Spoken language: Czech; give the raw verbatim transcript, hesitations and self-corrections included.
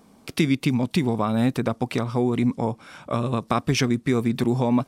aktivity motivované, teda pokiaľ hovorím o pápežovi Piovi druhom,